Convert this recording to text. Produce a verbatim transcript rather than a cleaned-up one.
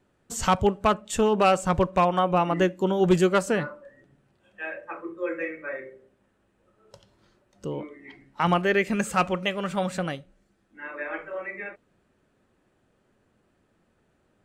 Support পাচ্ছ বা support পাও না বা আমাদের কোনো অভিযোগ আছে? সাপোর্ট তো অল টাইম পাই। তো আমাদের এখানে সাপোর্ট নিয়ে কোনো সমস্যা নাই? না ভাই, আমার তো অনেক